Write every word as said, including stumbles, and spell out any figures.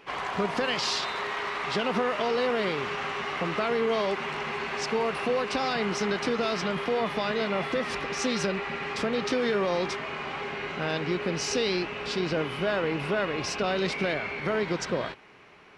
Good finish. Jennifer O'Leary from Barry Rowe scored four times in the two thousand four final in her fifth season, twenty-two-year-old. And you can see she's a very, very stylish player. Very good score.